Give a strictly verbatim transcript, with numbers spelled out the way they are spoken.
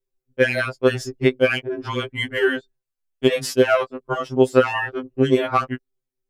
badass place to kick back and enjoy a few beers. Big stouts, approachable sours, and plenty of hot